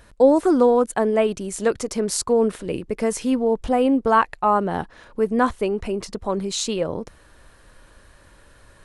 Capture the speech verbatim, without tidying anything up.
All the lords and ladies looked at him scornfully because he wore plain black armor with nothing painted upon his shield.